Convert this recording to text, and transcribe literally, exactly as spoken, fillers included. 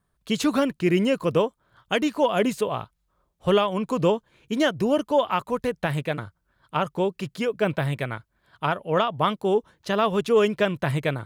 ᱠᱤᱪᱷᱩᱜᱟᱱ ᱠᱤᱨᱤᱧᱤᱭᱟᱹ ᱠᱚᱫᱚ ᱟᱹᱰᱤ ᱠᱚ ᱟᱹᱲᱤᱥᱚᱜᱼᱟ ᱾ ᱦᱚᱞᱟ ᱩᱱᱠᱩ ᱫᱚ ᱤᱧᱟᱹᱜ ᱫᱩᱣᱟᱹᱨ ᱠᱚ ᱟᱠᱳᱴ ᱮᱫ ᱛᱟᱦᱮᱸ ᱠᱟᱱᱟ ᱟᱨ ᱠᱚ ᱠᱤᱠᱭᱟᱹᱜ ᱠᱟᱱ ᱛᱟᱦᱮᱸ ᱠᱟᱱᱟ ᱟᱨ ᱚᱲᱟᱜ ᱵᱟᱝ ᱠᱚ ᱪᱟᱞᱟᱣ ᱦᱚᱪᱚ ᱟᱹᱧ ᱠᱟᱱ ᱛᱟᱦᱮᱸ ᱠᱟᱱᱟ ᱾